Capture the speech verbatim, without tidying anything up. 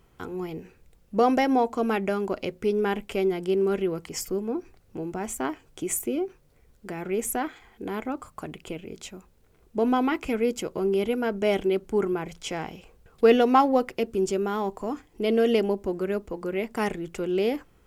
Ang'wen. Bombe moko madongo e piny mar Kenya gin moriwo Kisumu, Mombasa, Kisii, Garissa, Narok kod Kericho. Boma ma Kericho ong'ere maber ne pur mar chai. Welo mawuok e pinje maoko neno le mopogore opogore kar rito le